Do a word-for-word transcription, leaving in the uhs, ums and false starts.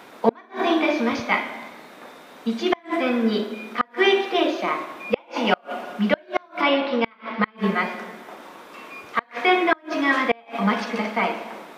お待たせいたしました。いちばん線に各駅停車八千代緑ヶ丘行きが参ります。白線の内側でお待ちください。